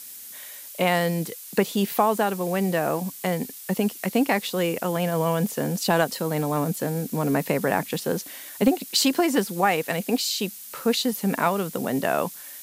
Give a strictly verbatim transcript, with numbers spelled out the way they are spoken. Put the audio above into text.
And but he falls out of a window, and I think I think actually Elena Lowenson, shout out to Elena Lowenson, one of my favorite actresses. I think she plays his wife, and I think she pushes him out of the window